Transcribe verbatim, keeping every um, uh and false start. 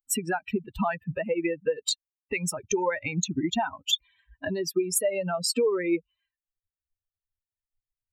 that's exactly the type of behaviour that things like DORA aim to root out. And as we say in our story,